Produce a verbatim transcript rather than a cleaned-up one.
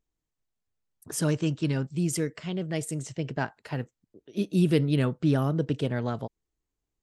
So I think, you know, these are kind of nice things to think about, kind of e- even, you know, beyond the beginner level.